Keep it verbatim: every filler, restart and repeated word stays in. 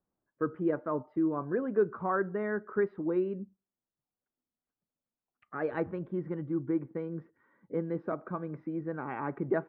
for P F L two. Um, really good card there. Chris Wade. I, I think he's going to do big things in this upcoming season. I, I could definitely